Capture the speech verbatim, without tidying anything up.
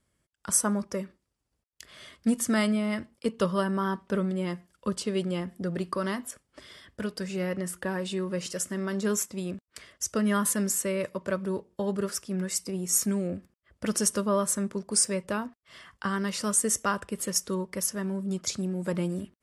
a samoty. Nicméně i tohle má pro mě očividně dobrý konec, protože dneska žiju ve šťastném manželství. Splnila jsem si opravdu obrovské množství snů. Procestovala jsem půlku světa a našla si zpátky cestu ke svému vnitřnímu vedení.